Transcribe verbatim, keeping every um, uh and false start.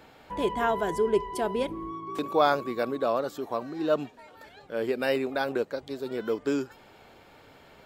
Thể thao và Du lịch cho biết. Tuyên Quang thì gắn với đó là suối khoáng Mỹ Lâm, hiện nay thì cũng đang được các cái doanh nghiệp đầu tư.